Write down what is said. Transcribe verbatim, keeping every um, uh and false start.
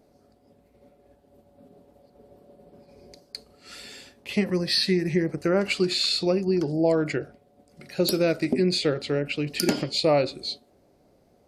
Can't really see it here, but they're actually slightly larger. Because of that, the inserts are actually two different sizes.